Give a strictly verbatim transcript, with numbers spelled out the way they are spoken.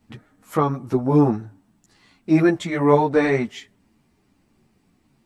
from the womb, even to your old age.